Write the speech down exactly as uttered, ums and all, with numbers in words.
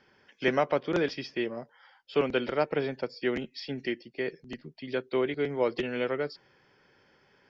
Le mappature del sistema sono delle rappresentazioni sintetiche di tutti gli attori coinvolti nell'erogazione.